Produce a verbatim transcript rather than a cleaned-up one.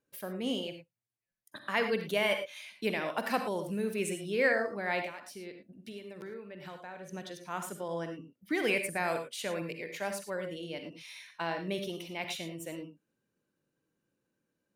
for me, I would get, you know, a couple of movies a year where I got to be in the room and help out as much as possible. And really, it's about showing that you're trustworthy and uh, making connections and